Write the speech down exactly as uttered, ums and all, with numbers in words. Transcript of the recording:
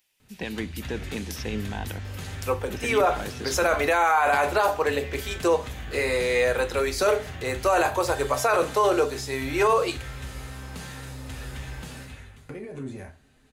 then repeated in the same manner. Retrospectiva, empezar a mirar atrás por el espejito eh, retrovisor, eh, todas las cosas que pasaron, todo lo que se vivió y... Привет, друзья!